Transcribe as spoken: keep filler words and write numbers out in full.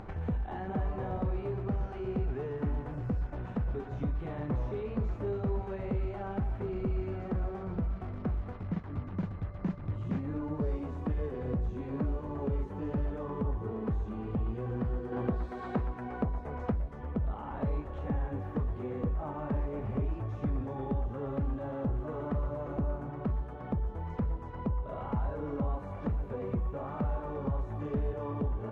and I know you believe it, but you can't change the way I feel. You wasted, you wasted all those years. I can't forget, I hate you more than ever. I lost the faith, I lost it all.